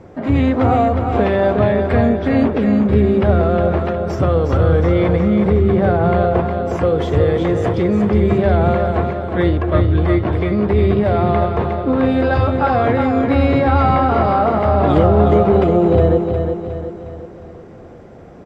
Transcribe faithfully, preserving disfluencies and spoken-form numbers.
Give up my country India, sovereign India, socialist India, Republic India, we love our India.